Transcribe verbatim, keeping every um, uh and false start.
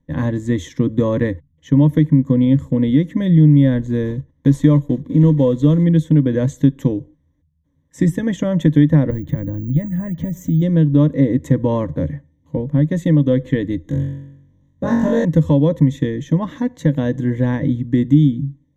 ارزش رو داره. شما فکر میکنی این خونه یک میلیون میارزه؟ بسیار خوب، اینو بازار میرسونه به دست تو. سیستمش رو هم چطوری طراحی کردن؟ میگن هر کسی یه مقدار اعتبار داره. خب هر کسی یه مقدار کردیت داره. بعد حالا انتخابات میشه، شما هر چقدر رأی بدی